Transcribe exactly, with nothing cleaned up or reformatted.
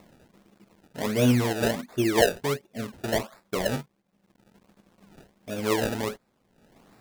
And then we want to right click and select fill. And we're going to make